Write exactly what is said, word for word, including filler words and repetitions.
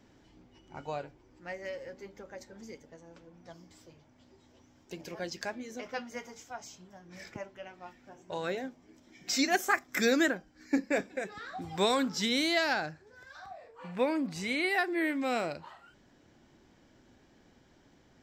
Agora. Mas eu tenho que trocar de camiseta, porque essa me dá muito feio. Tem que trocar de camisa. É camiseta de faxina, não quero gravar por causa. Olha. Tira essa câmera. Bom dia. Bom dia, minha irmã.